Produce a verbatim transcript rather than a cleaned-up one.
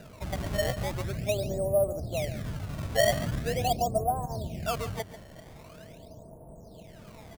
They're just pulling me all over the place. Get it up on the line.